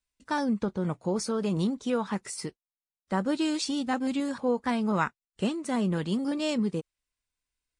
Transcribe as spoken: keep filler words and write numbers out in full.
カウントとの構想で人気を博す。ダブリューシーダブリュー 崩壊後は、現在のリングネームで、